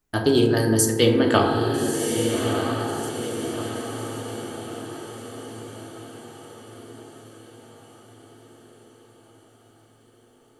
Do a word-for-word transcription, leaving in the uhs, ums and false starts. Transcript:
là cái gì là, là sẽ tìm mấy cậu.